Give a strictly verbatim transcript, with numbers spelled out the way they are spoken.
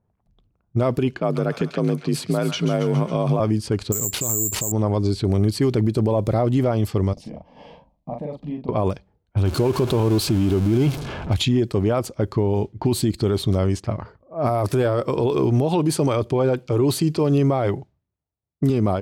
Napríklad raketomety Smerč majú hlavice, ktoré obsahujú samonavádzaciu muníciu, tak by to bola pravdivá informácia. A teraz príde to ale. Ale koľko toho Rusi vyrobili a či je to viac ako kusy, ktoré sú na výstavách. A teda mohol by som aj odpovedať, Rusi to nemajú. Nemajú.